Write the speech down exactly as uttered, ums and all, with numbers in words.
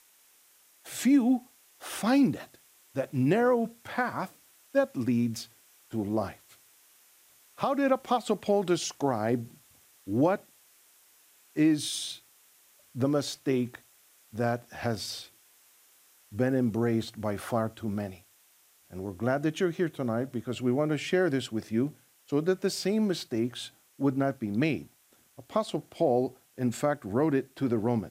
Few find it, that narrow path that leads to life. How did Apostle Paul describe what is the mistake that has been embraced by far too many? And we're glad that you're here tonight because we want to share this with you so that the same mistakes would not be made. Apostle Paul, in fact, wrote it to the Romans.